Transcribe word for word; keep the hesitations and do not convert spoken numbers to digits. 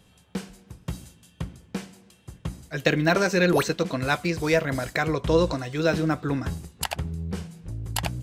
Al terminar de hacer el boceto con lápiz voy a remarcarlo todo con ayuda de una pluma.